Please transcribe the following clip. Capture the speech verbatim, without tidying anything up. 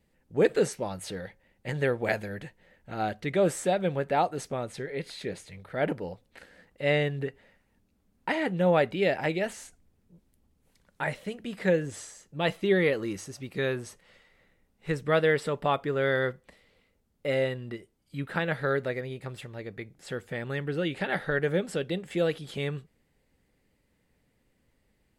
with the sponsor, and they're weathered. Uh, to go seven without the sponsor, it's just incredible. And I had no idea. I guess, I think because, my theory at least, is because his brother is so popular, and you kind of heard, like, I think he comes from, like, a big surf family in Brazil. You kind of heard of him, so it didn't feel like he came